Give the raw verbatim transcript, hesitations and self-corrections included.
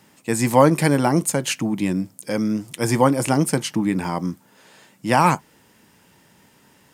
Ja, sie wollen keine Langzeitstudien. Ähm, also sie wollen erst Langzeitstudien haben. Ja,